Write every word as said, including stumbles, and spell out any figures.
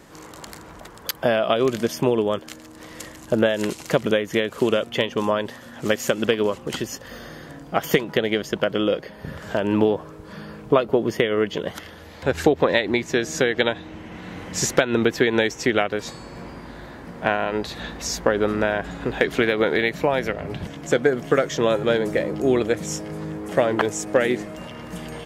uh, I ordered the smaller one, and then a couple of days ago called up, changed my mind, and they sent the bigger one, which is, I think, going to give us a better look and more like what was here originally. They're four point eight meters, so you're going to suspend them between those two ladders and spray them there, and hopefully there won't be any flies around. So a bit of a production line at the moment, getting all of this primed and sprayed.